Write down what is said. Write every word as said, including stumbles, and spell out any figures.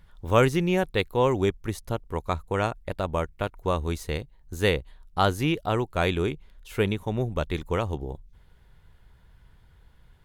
Virginia টেকৰ web পৃষ্ঠাত প্ৰকাশ কৰা এটা বাৰ্তাত কোৱা হৈছে যে আজি আৰু কাইলৈ শ্ৰেণীসমূহ বাতিল কৰা হ'ব।